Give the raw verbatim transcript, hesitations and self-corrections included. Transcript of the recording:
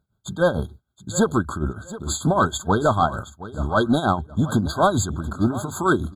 Today, ZipRecruiter, the smartest way to hire. And right now, you can try ZipRecruiter for free.